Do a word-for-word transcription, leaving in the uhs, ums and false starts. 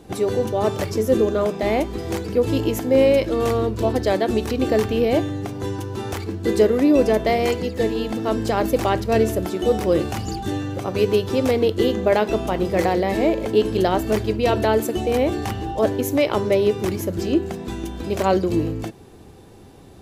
सब्जियों को बहुत अच्छे से धोना होता है, क्योंकि इसमें बहुत ज़्यादा मिट्टी निकलती है, तो ज़रूरी हो जाता है कि करीब हम चार से पाँच बार इस सब्ज़ी को धोएं। तो अब ये देखिए मैंने एक बड़ा कप पानी का डाला है, एक गिलास भर के भी आप डाल सकते हैं, और इसमें अब मैं ये पूरी सब्ज़ी निकाल दूँगी।